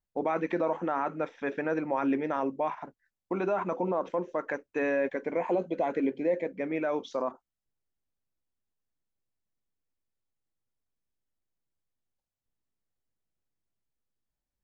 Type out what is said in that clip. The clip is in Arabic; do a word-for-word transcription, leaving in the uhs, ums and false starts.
وبعد كده رحنا قعدنا في في نادي المعلمين على البحر. كل ده احنا كنا اطفال، فكانت كانت الرحلات بتاعت الابتدائي كانت جميله قوي بصراحه.